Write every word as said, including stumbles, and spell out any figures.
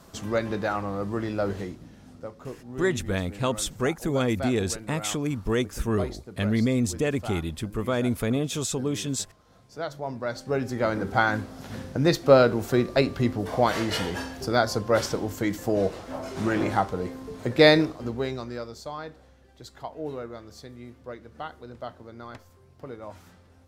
Render down on a really low heat. Really Bridgebank helps breakthrough ideas actually break through and remains dedicated to providing financial solutions. So that's one breast ready to go in the pan, and this bird will feed eight people quite easily. So that's a breast that will feed four really happily. Again, the wing on the other side, just cut all the way around the sinew, break the back with the back of a knife, pull it off,